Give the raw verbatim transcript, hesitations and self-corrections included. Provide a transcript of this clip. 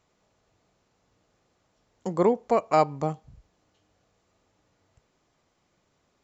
группа абба